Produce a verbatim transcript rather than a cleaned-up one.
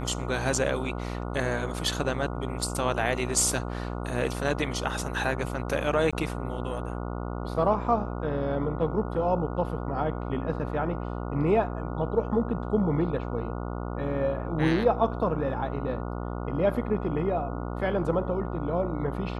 مش مجهزة قوي، آه مفيش خدمات بالمستوى العالي لسه، آه الفنادق مش أحسن حاجة. فأنت إيه رأيك إيه في الموضوع ده؟ بصراحة آه، من تجربتي اه متفق معاك للأسف، يعني إن هي مطروح ممكن تكون مملة شوية، آه، وهي مم. أكتر للعائلات، اللي هي فكرة اللي هي فعلا زي ما أنت قلت اللي هو مفيش